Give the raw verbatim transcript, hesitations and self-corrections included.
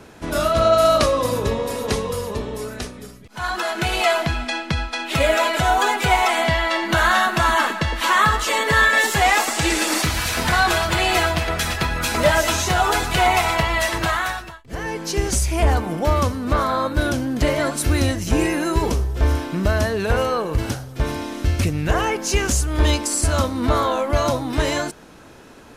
Can I just make some more romance?